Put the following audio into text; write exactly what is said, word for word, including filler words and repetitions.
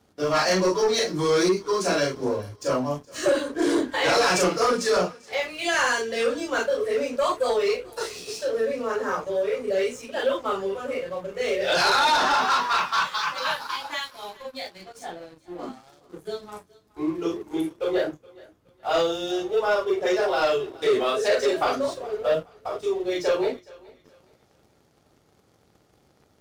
Và em có công nhận với câu trả lời của chồng không? Đã là chồng tốt chưa? Em nghĩ là nếu như mà tự thấy mình tốt rồi ấy, tự thấy mình hoàn hảo rồi ấy, thì đấy chính là lúc mà mối quan hệ có vấn đề đấy. Anh Giang có công nhận với câu trả lời của, của Dương không? Ừ, đúng, mình công nhận. Ờ, nhưng mà mình thấy rằng là để mà xét trên phạm, ờ, phạm chung người chồng ấy,